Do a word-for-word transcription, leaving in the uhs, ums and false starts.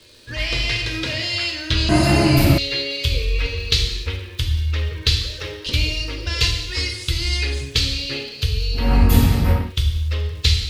King might be sixty.